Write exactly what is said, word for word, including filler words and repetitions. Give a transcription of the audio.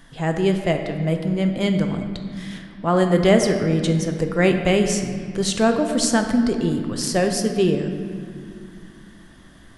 had the effect of making them indolent, while in the desert regions of the Great Basin, the struggle for something to eat was so severe